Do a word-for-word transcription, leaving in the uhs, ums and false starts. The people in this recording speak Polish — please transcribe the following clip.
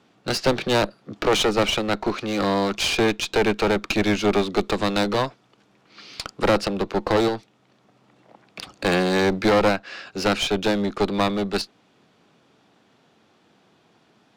Następnie proszę zawsze na kuchni o trzy cztery torebki ryżu rozgotowanego. Wracam do pokoju. Yy, biorę zawsze dżemik od mamy bez